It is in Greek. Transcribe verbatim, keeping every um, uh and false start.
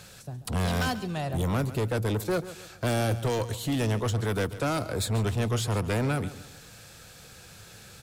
Ε, γεμάτη μέρα. Γεμάτη και κάτι τελευταίο. Ε, το χίλια εννιακόσια τριάντα επτά, συγγνώμη, το χίλια εννιακόσια σαράντα ένα.